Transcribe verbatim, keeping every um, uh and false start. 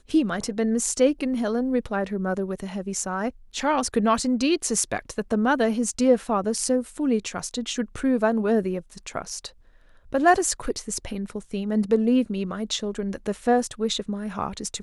"He might have been mistaken, Helen," replied her mother with a heavy sigh. "Charles could not indeed suspect that the mother his dear father so fully trusted should prove unworthy of the trust. But let us quit this painful theme, and believe me, my children, that the first wish of my heart is to